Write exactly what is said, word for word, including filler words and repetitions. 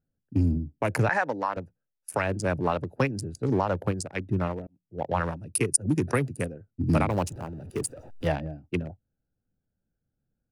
Mm. Like, 'cause I have a lot of friends, I have a lot of acquaintances. There's a lot of acquaintances I do not around, wa want around my kids. Like, we could drink together, but I Mhm. don't want you talking to my kids, though. Yeah, yeah. You know?